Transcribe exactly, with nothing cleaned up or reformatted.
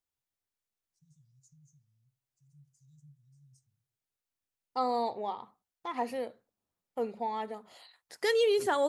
嗯，哇，那还是很夸张。跟你比起来，我